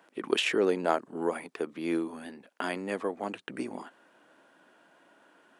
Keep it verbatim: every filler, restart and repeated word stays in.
It was surely not right of you, and I never wanted to be one.